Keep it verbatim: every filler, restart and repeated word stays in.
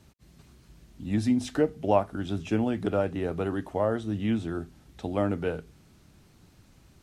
Using script blockers is generally a good idea, but it requires the user to learn a bit.